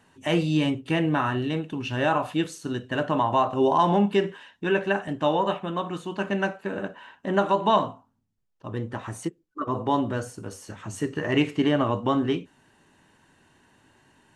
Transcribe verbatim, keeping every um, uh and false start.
ايا كان معلمته مش هيعرف يفصل التلاتة مع بعض. هو اه ممكن يقول لك لا انت واضح من نبرة صوتك انك انك غضبان. طب انت حسيت إن انا غضبان، بس بس حسيت، عرفت ليه انا غضبان ليه؟